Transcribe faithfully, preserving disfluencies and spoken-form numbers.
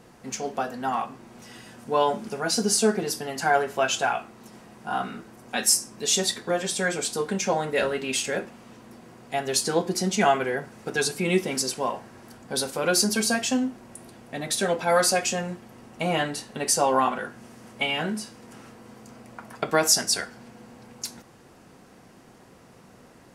controlled by the knob. Well, the rest of the circuit has been entirely fleshed out. Um, it's, the shift registers are still controlling the L E D strip, and there's still a potentiometer, but there's a few new things as well. There's a photosensor section, an external power section, and an accelerometer, and a breath sensor.